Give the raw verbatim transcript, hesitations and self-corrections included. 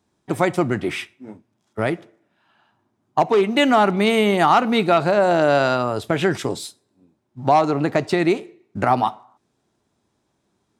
to fight for British, mm. right? அப்போ Indian army ஆர்மிக்காக special shows Bahadur வந்து கச்சேரி drama